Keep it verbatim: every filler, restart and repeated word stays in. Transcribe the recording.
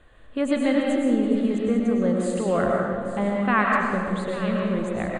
He has admitted to me that he has been to Lynn's store, and in fact has been pursuing inquiries there.